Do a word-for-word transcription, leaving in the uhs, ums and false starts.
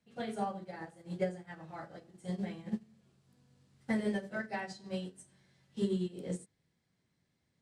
He plays all the guys, and he doesn't have a heart like the Tin Man. And then the third guy she meets, he is